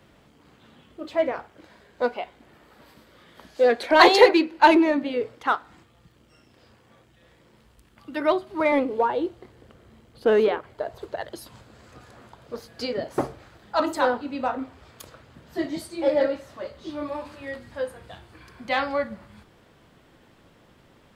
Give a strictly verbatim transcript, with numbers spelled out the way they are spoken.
We'll try that. Okay. We're trying. I try to be. I'm gonna be top. The girl's wearing white. So yeah, that's what that is. Let's do this. I'll be top. So, you be bottom. So just do. And then we switch. Remote your pose like that. Downward.